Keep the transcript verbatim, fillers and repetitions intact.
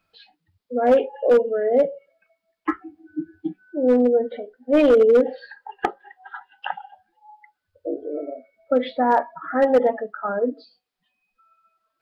right over it. And then we're going to take these and we're going to push that behind the deck of cards.